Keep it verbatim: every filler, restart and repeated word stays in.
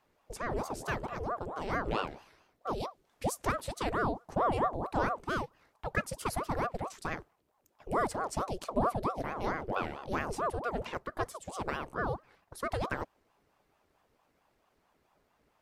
차원에서 시작을 하는 건데요. 우리 비슷한 주제로 국민을 모두한테 똑같이 최소 생활비를 주자. 요 정책이 기본소득이라면 양심소득은 다 똑같이 주지 말고 소득이 다